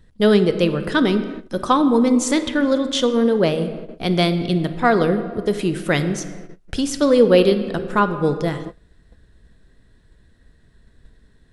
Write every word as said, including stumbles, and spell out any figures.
Knowing that they were coming, the calm woman sent her little children away, and then, in the parlor, with a few friends, peacefully awaited a probable death.